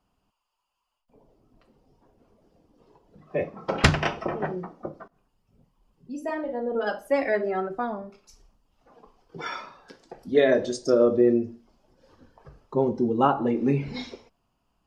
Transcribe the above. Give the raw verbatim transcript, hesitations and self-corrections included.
Hey. Hmm. You sounded a little upset early on the phone. Yeah, just uh, been going through a lot lately.